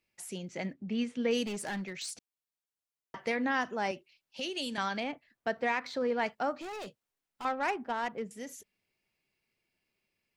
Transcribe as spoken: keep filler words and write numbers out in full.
scenes, and these ladies understand. They're not like hating on it, but they're actually like, okay, all right, God, is this